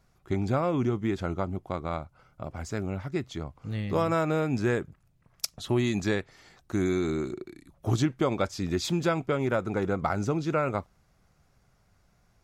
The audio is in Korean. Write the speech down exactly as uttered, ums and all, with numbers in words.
굉장한 의료비의 절감 효과가 어, 발생을 하겠죠. 네. 또 하나는 이제 소위 이제 그 고질병 같이 이제 심장병이라든가 이런 만성 질환을 갖고